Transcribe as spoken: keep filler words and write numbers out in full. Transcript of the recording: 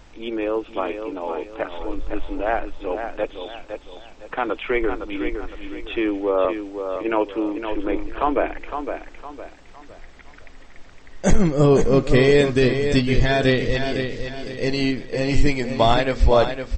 emails like, you know, pestilence, this and that. So that's that's kind of triggered me to, uh, you know, to to make a comeback. Comeback. Comeback. Oh, okay. And did, did you have any any anything in mind of what